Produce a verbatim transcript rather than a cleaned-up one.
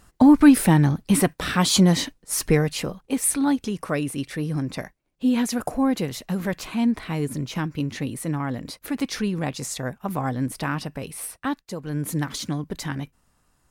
Aubrey Fennell is a passionate, spiritual, if slightly crazy tree hunter. He has recorded over ten thousand champion trees in Ireland for the Tree Register of Ireland's database at Dublin's National Botanic